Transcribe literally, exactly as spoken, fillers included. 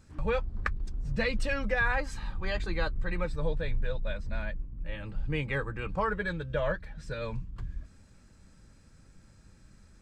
Well, it's day two, guys. We actually got pretty much the whole thing built last night, and me and Garrett were doing part of it in the dark, so